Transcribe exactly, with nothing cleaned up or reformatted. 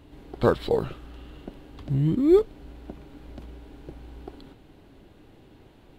Third floor. Whoop.